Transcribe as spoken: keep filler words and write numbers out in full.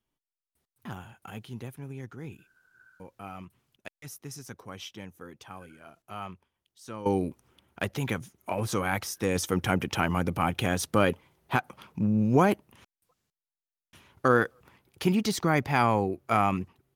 Yeah, I can definitely agree. Oh, Um, I guess this is a question for Italia. Um, so I think I've also asked this from time to time on the podcast, but ha what or can you describe how um